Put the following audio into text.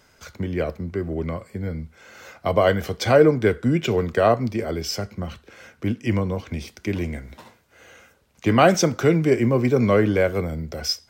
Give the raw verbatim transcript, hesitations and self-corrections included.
acht Milliarden BewohnerInnen. Aber eine Verteilung der Güter und Gaben, die alles satt macht, will immer noch nicht gelingen. Gemeinsam können wir immer wieder neu lernen, dass